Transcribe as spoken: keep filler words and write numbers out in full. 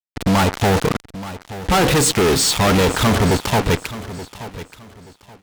Mike Hawthorne. Pirate history is hardly a comfortable topic.